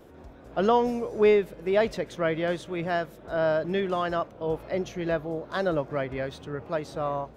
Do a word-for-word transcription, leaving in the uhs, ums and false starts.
Along with the ATEX radios, we have a new lineup of entry-level analog radios to replace our